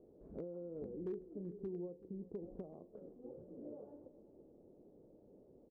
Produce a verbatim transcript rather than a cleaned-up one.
uh, listen to what people talk.